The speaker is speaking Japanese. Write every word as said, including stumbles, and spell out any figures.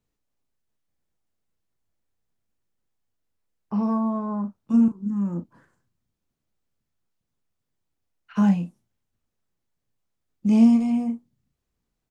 ああ、うんうん。はい。ねえ。